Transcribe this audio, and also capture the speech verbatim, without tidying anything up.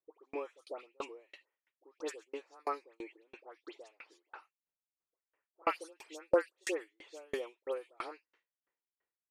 महत्त्वानंदमुळे कुठे 사망생일들은 밝히지 않았습니다. 사라스는 지난달 칠 일 이스라엘 영토에 당한